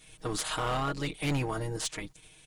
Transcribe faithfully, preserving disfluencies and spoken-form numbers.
There was hardly anyone in the street.